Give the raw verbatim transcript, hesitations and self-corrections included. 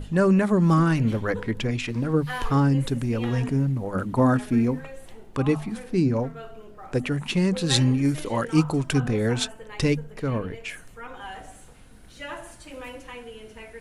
No, never mind the reputation. Never pine to be a Lincoln or a Garfield. But if you feel that your chances in youth are equal to theirs, take courage.